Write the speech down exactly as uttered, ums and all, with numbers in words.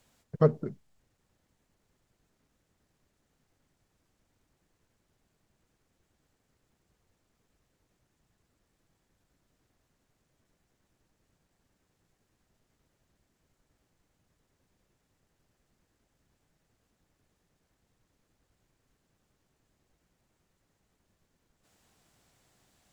Aparte,